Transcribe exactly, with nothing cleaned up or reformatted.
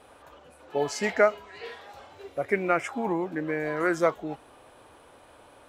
wahusika, lakini nashukuru nimeweza